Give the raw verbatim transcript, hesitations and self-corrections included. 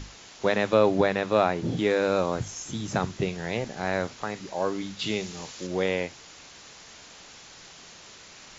whenever whenever I hear or see something, right, I find the origin of where